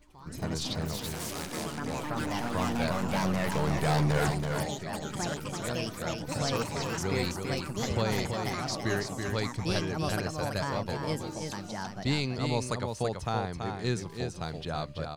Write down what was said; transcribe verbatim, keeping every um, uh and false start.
And it's channel going down there, going down there, really play, experience, play competitive tennis at that level. Being almost like a full time, it is a full time job.